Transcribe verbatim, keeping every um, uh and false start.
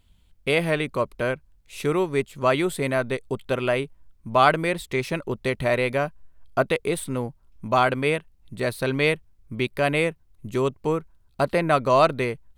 ਇਹ ਹੈਲੀਕਾਪਟਰ ਸ਼ੁਰੂ ਵਿੱਚ ਵਾਯੂ ਸੈਨਾ ਦੇ ਉੱਤਰਲਾਈ, ਬਾੜਮੇਰ ਸਟੇਸ਼ਨ ਉੱਤੇ ਠਹਿਰੇਗਾ ਅਤੇ ਇਸ ਨੂੰ ਬਾੜਮੇਰ, ਜੈਸਲਮੇਰ, ਬੀਕਾਨੇਰ, ਜੋਧਪੁਰ ਅਤੇ ਨਾਗੌਰ ਦੇ